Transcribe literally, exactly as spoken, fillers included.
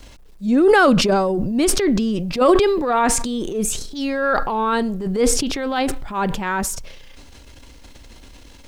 You know Joe, Mister D, Joe Dombrowski is here on the This Teacher Life podcast.